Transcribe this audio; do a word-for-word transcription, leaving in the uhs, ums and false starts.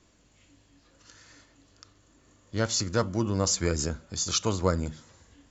я всегда буду на связи если что звони